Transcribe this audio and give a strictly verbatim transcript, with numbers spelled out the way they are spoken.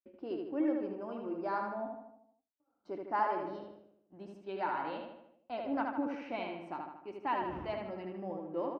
che quello che noi vogliamo cercare di, di spiegare è una coscienza che sta all'interno del mondo